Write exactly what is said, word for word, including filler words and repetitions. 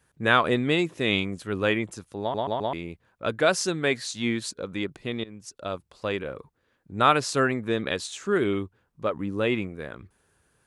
Now, in many things relating to philosophy, Augustine makes use of the opinions of Plato, not asserting them as true, but relating them.